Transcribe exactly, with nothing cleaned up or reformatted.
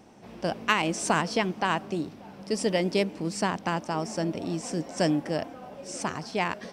的爱洒向大地，就是人间菩萨大招生的意思，整个洒下